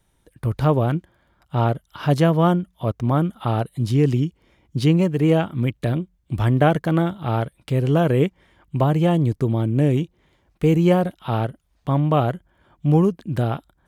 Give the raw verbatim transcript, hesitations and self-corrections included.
ᱴᱚᱴᱷᱟᱣᱟᱱ ᱟᱨ ᱦᱟᱡᱟᱣᱟᱱ ᱚᱛᱢᱚᱱ ᱟᱨ ᱡᱤᱭᱟᱹᱞᱤ ᱡᱮᱜᱮᱫ ᱨᱮᱭᱟᱜ ᱢᱤᱫᱴᱟᱝ ᱵᱷᱟᱱᱰᱟᱨ ᱠᱟᱱᱟ ᱟᱨ ᱠᱮᱨᱟᱞᱟ ᱨᱮ ᱵᱟᱨᱭᱟ ᱧᱩᱛᱩᱢᱟᱱ ᱱᱟᱹᱭ ᱯᱮᱨᱤᱭᱟᱨ ᱟᱨ ᱯᱟᱢᱵᱟᱨ ᱢᱩᱲᱩᱫ ᱫᱟᱜ